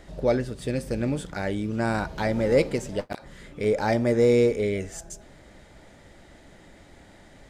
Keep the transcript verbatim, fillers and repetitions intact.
¿Cuáles opciones tenemos? Hay una A M D que se llama eh, A M D eh,